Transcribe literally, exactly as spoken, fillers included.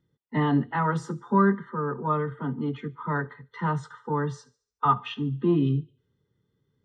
And our support for Waterfront Nature Park Task Force Option B